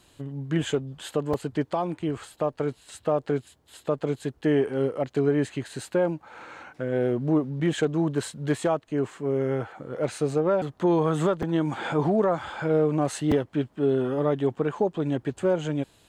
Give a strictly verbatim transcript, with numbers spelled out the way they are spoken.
більше ста двадцяти танків, ста тридцяти артилерійських систем, більше двох десятків ер ес зе ве. По зведенням ГУРа у нас є радіоперехоплення, підтвердження.